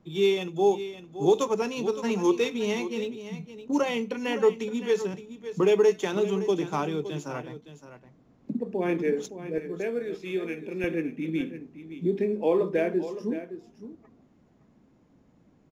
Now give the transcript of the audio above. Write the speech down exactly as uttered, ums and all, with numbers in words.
ये वो वो तो पता नहीं पता नहीं होते भी हैं कि नहीं, पूरा इंटरनेट और टीवी पे बड़े बड़े चैनल्स उनको दिखा रहे होते हैं सारा time. The point is that whatever you see on internet and T V, you think all of that is true?